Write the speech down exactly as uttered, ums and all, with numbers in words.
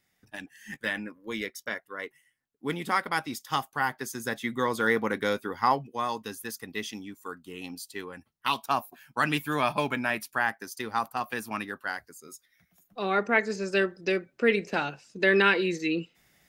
than, than we expect, right? When you talk about these tough practices that you girls are able to go through, how well does this condition you for games too? And how tough, run me through a Hoban Knights practice too. How tough is one of your practices? Oh, our practices, they're, they're pretty tough. They're not easy.